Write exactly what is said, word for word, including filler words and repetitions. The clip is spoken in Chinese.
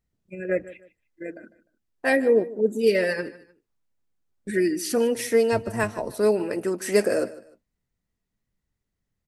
应该是吃的，但是我估计就是生吃应该不太好，所以我们就直接给它